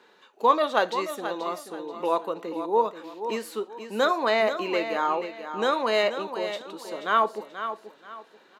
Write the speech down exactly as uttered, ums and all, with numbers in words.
Como eu já disse Como eu já no nosso disse, bloco anterior, anterior isso, isso não é não ilegal, é ilegal, não é não inconstitucional, é inconstitucional por,